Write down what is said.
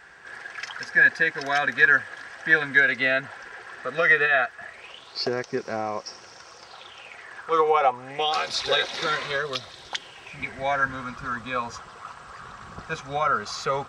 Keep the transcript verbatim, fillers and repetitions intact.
It's going to take a while to get her feeling good again, but look at that. Check it out. Look at what a monster. Light current here, where you can get water moving through her gills. This water is so